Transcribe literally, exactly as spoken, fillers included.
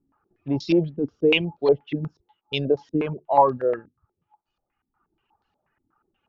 receives the same questions in the same order.